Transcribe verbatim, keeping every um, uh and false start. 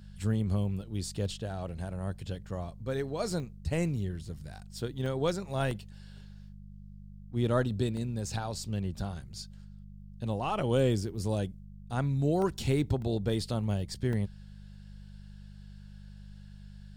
dream home that we sketched out and had an architect draw. But it wasn't ten years of that. So, you know, it wasn't like we had already been in this house many times. In a lot of ways, it was like I'm more capable based on my experience